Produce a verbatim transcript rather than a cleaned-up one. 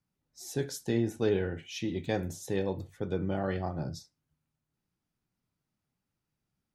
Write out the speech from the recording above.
Six days later she again sailed for the Marianas.